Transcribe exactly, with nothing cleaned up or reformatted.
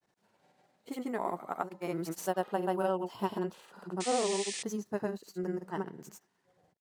If you know of other games that play well with hand control, please post them in the comments.